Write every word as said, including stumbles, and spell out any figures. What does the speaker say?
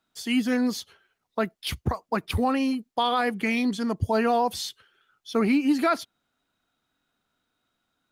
seasons, like like twenty-five games in the playoffs. So he, he's got